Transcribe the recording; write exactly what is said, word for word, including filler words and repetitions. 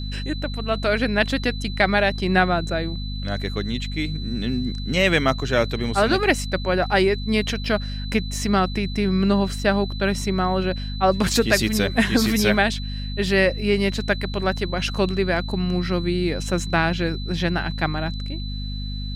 Je to podľa toho, že na čo ťa tí kamaráti navádzajú. Nejaké chodničky? N- neviem, akože, ale to by musel... Ale dobre si to povedal. A je niečo, čo, keď si mal ty, ty mnoho vzťahov, ktoré si mal, že, alebo čo tisíce, tak vním, vnímaš, že je niečo také podľa teba škodlivé, ako mužovi sa zdá, že žena a kamarátky?